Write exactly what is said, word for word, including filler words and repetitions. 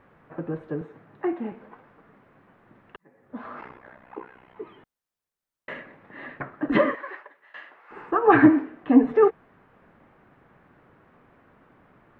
The blisters. Okay. Someone can still